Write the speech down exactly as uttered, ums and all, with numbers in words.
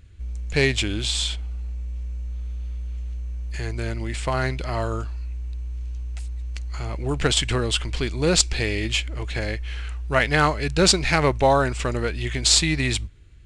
pages, and then we find our uh, WordPress tutorials complete list page. Okay, right now it doesn't have a bar in front of it. You can see these